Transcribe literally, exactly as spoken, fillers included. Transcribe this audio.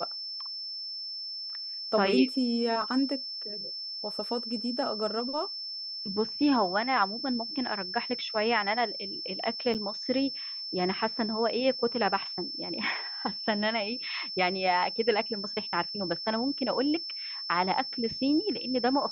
بقى. طب طيب انتي عندك وصفات جديدة اجربها؟ بصي، هو انا عموما ممكن ارجح لك شويه، يعني انا ال ال الاكل المصري يعني حاسه ان هو ايه كتله بحثا يعني حاسه ان انا ايه، يعني اكيد الاكل المصري احنا عارفينه، بس انا ممكن اقول لك على اكل صيني، لان ده